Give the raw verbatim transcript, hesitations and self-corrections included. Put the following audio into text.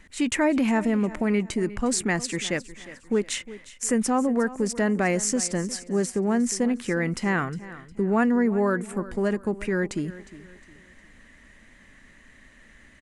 She tried to have him appointed to the postmastership, which, since all the work was done by assistants, was the one sinecure in town, the one reward for political purity.